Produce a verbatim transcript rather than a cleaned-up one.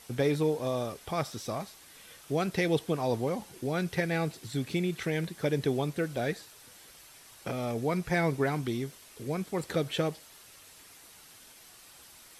the basil uh, pasta sauce, one tablespoon olive oil, one ten ounce zucchini trimmed, cut into one third dice, uh, one pound ground beef, one fourth cup chopped